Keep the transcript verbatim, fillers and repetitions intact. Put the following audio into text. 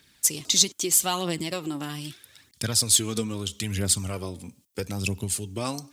čiže tie svalové nerovnováhy. Teraz som si uvedomil, že tým, že ja som hrával pätnásť rokov futbal,